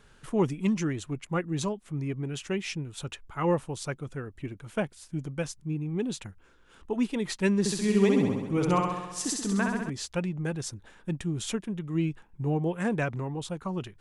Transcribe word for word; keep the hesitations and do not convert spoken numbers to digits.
for the injuries which might result from the administration of such powerful psychotherapeutic effects through the best-meaning minister. But we can extend this view to anyone who has not systematically studied medicine and to a certain degree normal and abnormal psychology.